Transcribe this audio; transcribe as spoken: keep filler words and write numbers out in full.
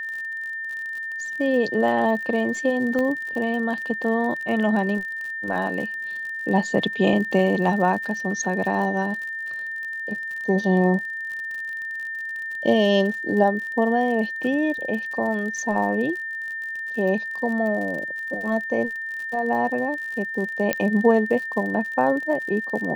Sí, la creencia hindú cree más que todo en los animales. Las serpientes, las vacas son sagradas. Este, eh, la forma de vestir es con sari, que es como una tela larga que tú te envuelves con una falda y como